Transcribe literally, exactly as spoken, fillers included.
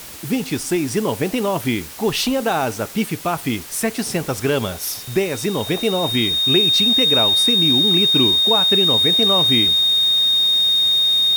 vinte e seis reais e noventa e nove centavos. Coxinha da asa Pif Paf, setecentas gramas, dez reais e noventa e nove centavos. Leite integral Semil um litro, quatro reais e noventa e nove centavos.